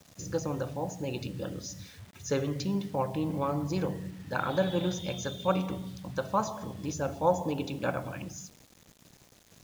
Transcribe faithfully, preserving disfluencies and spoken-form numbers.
Discuss on the false negative values. seventeen, fourteen, one, zero. The other values except forty-two of the first row. These are false negative data points.